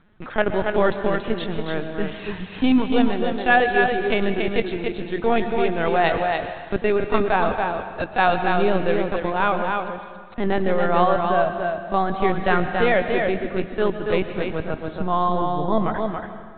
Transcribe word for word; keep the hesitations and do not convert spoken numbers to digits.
incredible force in the kitchen where this team of women would shout at you if you came into the kitchen because you're going to be in their way. But they would pump out a thousand meals every couple hours. And then there were all of the volunteers downstairs that basically filled the basement with a small Walmart.